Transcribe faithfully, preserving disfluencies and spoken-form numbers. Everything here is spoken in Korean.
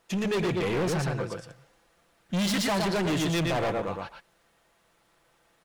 주님에게 매여 사는 거죠. 이십사 시간 예수님 바라보라.